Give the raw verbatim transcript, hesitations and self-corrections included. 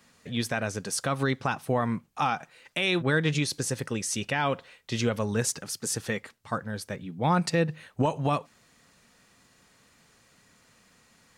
use that as a discovery platform. Uh, A, where did you specifically seek out? Did you have a list of specific partners that you wanted? What, what?